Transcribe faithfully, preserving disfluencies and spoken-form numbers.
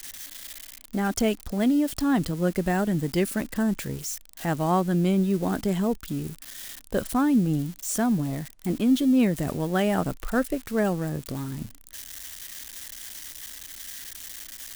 Now take plenty of time to look about in the different countries, have all the men you want to help you, but find me, somewhere, an engineer that will lay out a perfect railroad line.